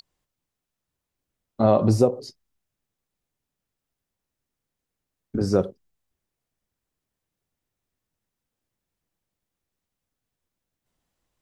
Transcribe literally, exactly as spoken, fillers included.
اه بالظبط. بالظبط.